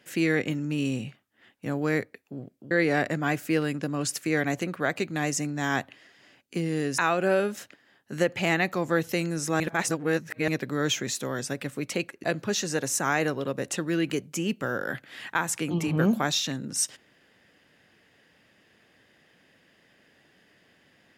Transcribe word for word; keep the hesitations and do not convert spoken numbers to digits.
fear in me? You know, where, where area am I feeling the most fear? And I think recognizing that is out of the panic over things like with getting at the grocery stores. Like if we take and pushes it aside a little bit to really get deeper, asking mm-hmm. deeper questions.